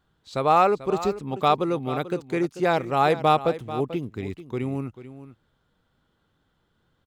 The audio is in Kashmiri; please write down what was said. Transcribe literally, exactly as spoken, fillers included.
سوال پر٘ژھِتھ ، مُقابلہٕ مُنعقد کٔرِتھ یا رائے باپتھ ووٹنگ کٔرِتھ کٔرِہون